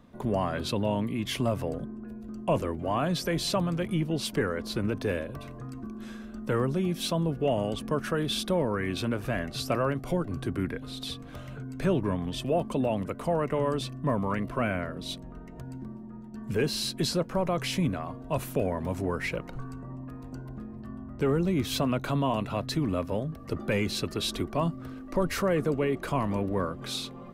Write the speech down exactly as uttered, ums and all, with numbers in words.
clockwise along each level. Otherwise, they summon the evil spirits and the dead. The reliefs on the walls portray stories and events that are important to Buddhists. Pilgrims walk along the corridors murmuring prayers. This is the Pradakshina, a form of worship. The reliefs on the Kamandhatu level, the base of the stupa, portray the way karma works.